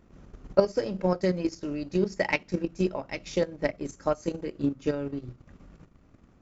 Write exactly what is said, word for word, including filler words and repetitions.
Also important is to reduce the activity or action that is causing the injury.